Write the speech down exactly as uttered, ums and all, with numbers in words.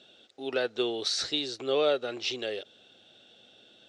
Ouladoù srizh noa d'an jinaer.